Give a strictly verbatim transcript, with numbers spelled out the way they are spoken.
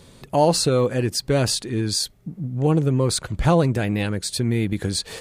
also at its best is one of the most compelling dynamics to me, because